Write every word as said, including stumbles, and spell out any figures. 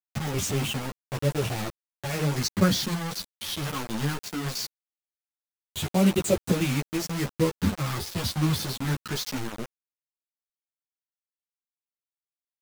conversation I've ever had. I had all these questions. She had all the answers. She finally gets up to leave. Gives me a book, uh, C S Lewis's Mere Christianity.